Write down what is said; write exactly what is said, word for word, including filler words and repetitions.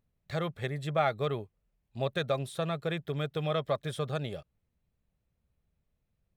ଏଠାରୁ ଫେରିଯିବା ଆଗରୁ ମୋତେ ଦଂଶନ କରି ତୁମେ ତୁମର ପ୍ରତିଶୋଧ ନିଅ ।